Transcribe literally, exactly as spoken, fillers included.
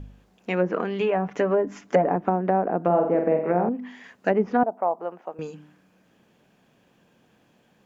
It was only afterwards that I found out about their background, but it's not a problem for me.